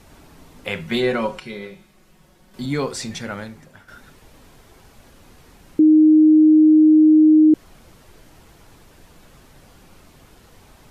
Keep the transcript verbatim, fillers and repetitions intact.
È vero che io sinceramente...